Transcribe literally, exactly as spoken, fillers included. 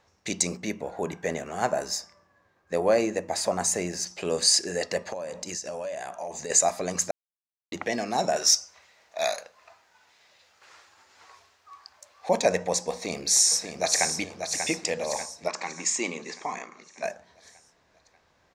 pitting people who depend on others. The way the persona says plus that a poet is aware of the sufferings that depend on others. Uh, what are the possible themes that can be that can be depicted or that can be seen in this poem? Like,